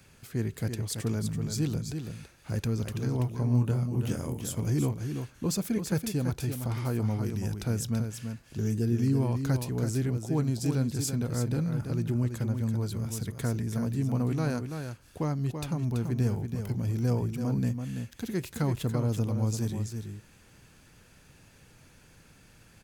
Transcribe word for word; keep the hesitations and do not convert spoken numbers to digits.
safari kati ya Australia na New Zealand haitaweza tolewa kwa muda ujao. Swala hilo la usafiri kati ya mataifa hayo mawili ya Tasman lilijadiliwa wakati waziri mkuu wa New Zealand Jacinda Ardern alijumuika na viongozi wa serikali za majimbo na wilaya kwa mitambo ya video mapema hii leo Jumanne katika kikao cha baraza la mawaziri.